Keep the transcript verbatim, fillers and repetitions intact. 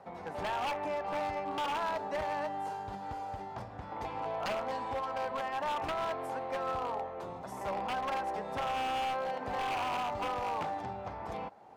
'cause now I can't pay my debt. Unemployment ran out months ago. I sold my last guitar and now I'm broke.